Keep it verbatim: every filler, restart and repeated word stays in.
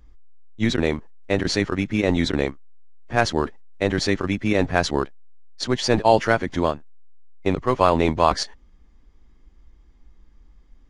Username, enter SaferVPN username. Password, enter SaferVPN password. Switch send all traffic to on. In the profile name box,